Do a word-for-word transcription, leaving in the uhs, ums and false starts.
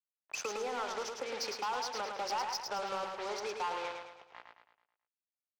S'unien els dos principals marquesats del nord-oest d'Itàlia.